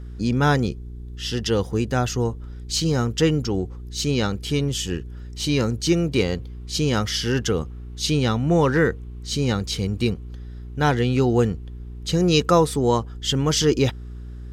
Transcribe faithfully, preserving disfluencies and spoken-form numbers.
伊玛尼，使者回答说，信仰真主，信仰天使，信仰经典，信仰使者，信仰末日，信仰前定。那人又问，请你告诉我什么是耶